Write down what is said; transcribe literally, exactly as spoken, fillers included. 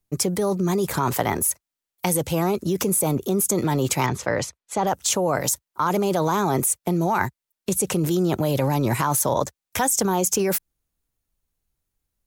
to build money confidence. As a parent, you can send instant money transfers, set up chores, automate allowance, and more. It's a convenient way to run your household, customized to your